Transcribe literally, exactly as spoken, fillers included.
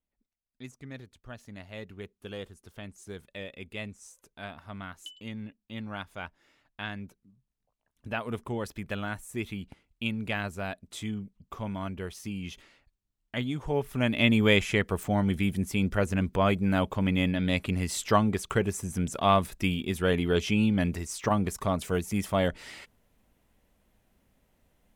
is committed to pressing ahead with the latest offensive uh, against uh, Hamas in, in Rafah. And that would, of course, be the last city in Gaza to come under siege. Are you hopeful in any way, shape or form? We've even seen President Biden now coming in and making his strongest criticisms of the Israeli regime and his strongest calls for a ceasefire.